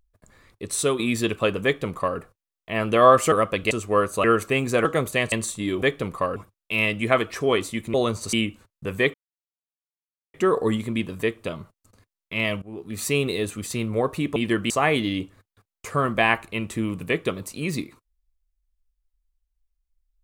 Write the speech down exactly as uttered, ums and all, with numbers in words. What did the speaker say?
it's so easy to play the victim card. And there are certain up against where it's like, there are things that are circumstances against you, victim card, and you have a choice. You can pull in to see the victor, or you can be the victim. And what we've seen is we've seen more people either be society turn back into the victim. It's easy.